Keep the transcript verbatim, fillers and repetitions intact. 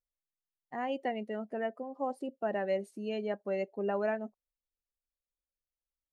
Ah, y también tenemos que hablar con Josie para ver si ella puede colaborarnos